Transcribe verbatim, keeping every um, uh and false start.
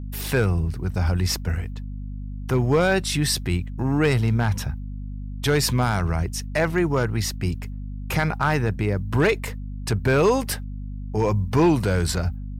filled with the Holy Spirit. The words you speak really matter. Joyce Meyer writes, every word we speak can either be a brick to build or a bulldozer